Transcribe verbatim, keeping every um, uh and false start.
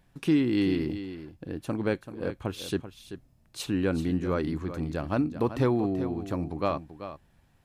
특히 천구백팔십칠 년 민주화 이후 등장한 노태우 정부가